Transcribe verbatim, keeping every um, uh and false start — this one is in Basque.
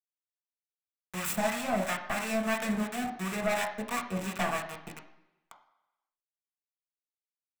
Gosaria eta paria ematen dugu gure baratzeko herritarrakekin.